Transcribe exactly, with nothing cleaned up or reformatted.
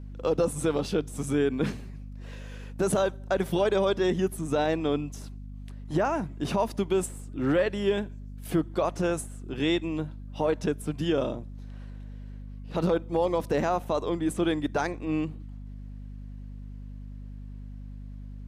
Und das ist immer schön zu sehen. Deshalb eine Freude, heute hier zu sein. Und ja, ich hoffe, du bist ready für Gottes Reden heute zu dir. Ich hatte heute Morgen auf der Herfahrt irgendwie so den Gedanken,